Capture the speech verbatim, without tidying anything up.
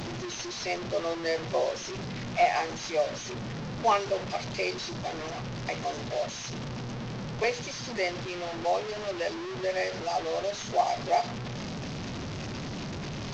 si sentono nervosi e ansiosi quando partecipano ai concorsi. Questi studenti non vogliono deludere la loro squadra